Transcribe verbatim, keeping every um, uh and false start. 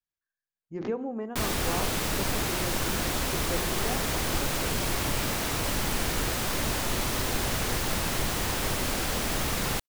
Hi havia un moment en el qual aquesta criatura succeïa